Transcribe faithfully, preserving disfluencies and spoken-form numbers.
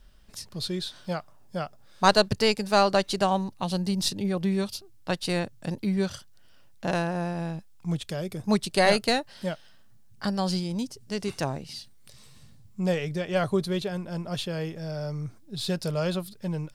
Precies, ja, ja. Maar dat betekent wel dat je dan, als een dienst een uur duurt, dat je een uur... Uh, moet je kijken. Moet je kijken. Ja, ja. En dan zie je niet de details. Nee, ik denk, ja goed, weet je, en, en als jij um, zit te luisteren in een